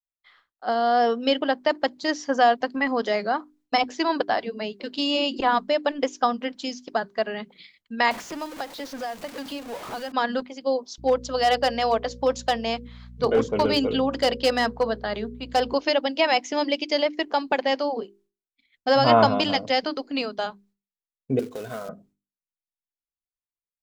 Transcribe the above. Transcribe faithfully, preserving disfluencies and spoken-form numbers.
अ, मेरे को लगता है पच्चीस हजार तक में हो जाएगा। मैक्सिमम बता रही हूँ मैं, क्योंकि ये यहाँ पे अपन डिस्काउंटेड चीज की बात कर रहे हैं। मैक्सिमम पच्चीस हजार तक, क्योंकि वो अगर मान लो किसी को स्पोर्ट्स वगैरह करने हैं, वाटर स्पोर्ट्स करने हैं, तो बिल्कुल उसको भी बिल्कुल। इंक्लूड करके मैं आपको बता रही हूँ कि कल को फिर अपन क्या मैक्सिमम लेके चले, फिर कम पड़ता है तो मतलब अगर हाँ कम हाँ भी हाँ। लग जाए तो दुख नहीं होता। बिल्कुल हाँ।